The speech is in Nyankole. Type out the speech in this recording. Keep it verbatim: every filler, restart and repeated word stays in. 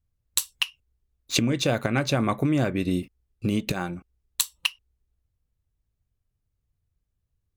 Kimwe kya kana kya makumi abiri n'itaano.